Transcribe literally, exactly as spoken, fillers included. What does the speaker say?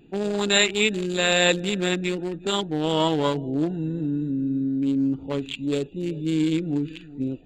إلا لمن ارتضى وهم من خشيته مشفقون